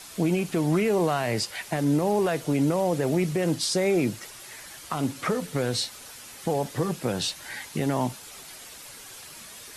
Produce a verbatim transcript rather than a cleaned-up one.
We need to realize and know like we know that we've been saved on purpose, for a purpose, you know.